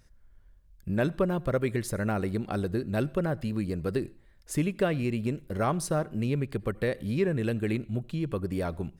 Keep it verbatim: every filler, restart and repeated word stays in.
நல்பனா பறவைகள் சரணாலயம் அல்லது நல்பனா தீவு என்பது சிலிகா ஏரியின் ராம்சார் நியமிக்கப்பட்ட ஈரநிலங்களின் முக்கிய பகுதியாகும்.